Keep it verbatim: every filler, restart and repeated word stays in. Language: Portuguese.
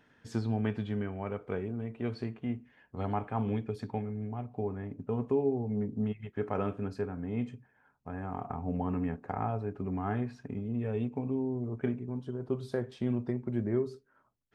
esses momentos de memória para ele, né? Que eu sei que vai marcar muito, assim como me marcou, né? Então eu tô me, me- me preparando financeiramente, né, a- arrumando minha casa e tudo mais. E aí, quando eu creio que quando tiver tudo certinho no tempo de Deus,